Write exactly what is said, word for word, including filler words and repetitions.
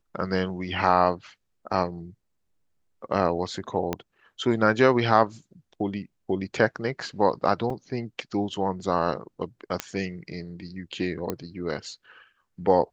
and then we have um uh what's it called? So in Nigeria we have poly polytechnics, but I don't think those ones are a, a thing in the U K or the U S. But